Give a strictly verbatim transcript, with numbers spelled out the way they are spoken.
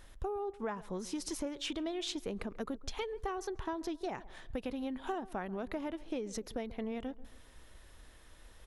Poor old Raffles used to say that she diminished his income a good ten thousand pounds a year by getting in her fine work ahead of his, explained Henrietta.